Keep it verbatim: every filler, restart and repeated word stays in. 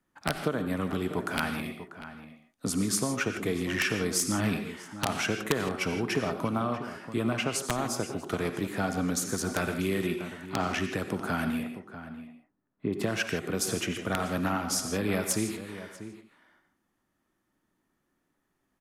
a ktoré nerobili pokánie. Zmyslom všetkej Ježišovej snahy a všetkého, čo učil a konal, je naša spása, ku ktorej prichádzame skrze dar viery a žité pokánie. Je ťažké presvedčiť práve nás, veriacich,